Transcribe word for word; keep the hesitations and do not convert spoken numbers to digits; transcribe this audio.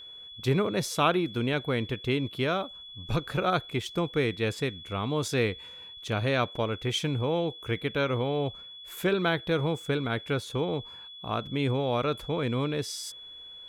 جنہوں نے ساری دنیا کو انٹرٹین کیا بکرا کشتوں پہ جیسے ڈراموں سے. چاہے آپ پولیٹیشین ہو, کرکٹر ہو, فلم ایکٹر ہو, فلم ایکٹریس ہو, آدمی ہو, عورت ہو, انہوں نے